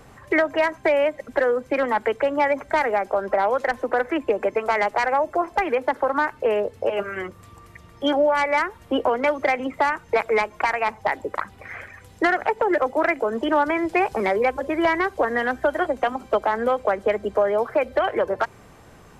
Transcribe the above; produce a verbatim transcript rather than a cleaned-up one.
lo que hace es producir una pequeña descarga contra otra superficie que tenga la carga opuesta y de esa forma eh, eh, iguala ¿sí? o neutraliza la, la carga estática. Esto ocurre continuamente en la vida cotidiana cuando nosotros estamos tocando cualquier tipo de objeto, lo que pasa